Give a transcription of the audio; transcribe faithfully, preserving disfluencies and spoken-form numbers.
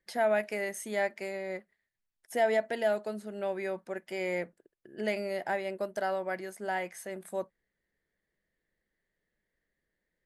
chava que decía que se había peleado con su novio porque le había encontrado varios likes en fotos